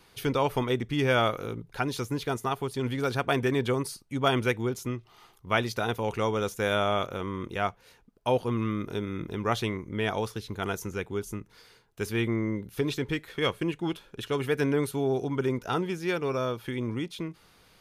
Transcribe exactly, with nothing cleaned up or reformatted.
Ich finde auch vom A D P her äh, kann ich das nicht ganz nachvollziehen. Und wie gesagt, ich habe einen Daniel Jones über einem Zach Wilson, weil ich da einfach auch glaube, dass der ähm, ja auch im, im, im Rushing mehr ausrichten kann als ein Zach Wilson. Deswegen finde ich den Pick, ja, finde ich gut. Ich glaube, ich werde den nirgendwo unbedingt anvisieren oder für ihn reachen.